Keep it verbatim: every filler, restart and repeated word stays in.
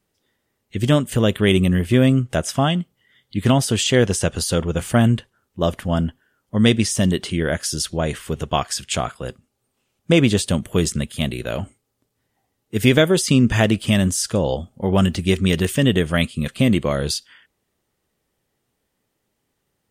If you don't feel like rating and reviewing, that's fine. You can also share this episode with a friend, loved one, or maybe send it to your ex's wife with a box of chocolate. Maybe just don't poison the candy, though. If you've ever seen Paddy Cannon's Skull, or wanted to give me a definitive ranking of candy bars,